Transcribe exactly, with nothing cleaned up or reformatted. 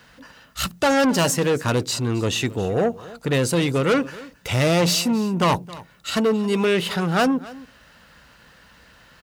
합당한 자세를 가르치는 것이고, 그래서 이거를 대신덕, 하느님을 향한